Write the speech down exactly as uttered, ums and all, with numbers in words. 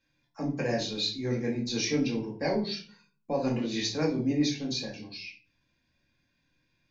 Empreses i organitzacions europeus poden registrar dominis francesos.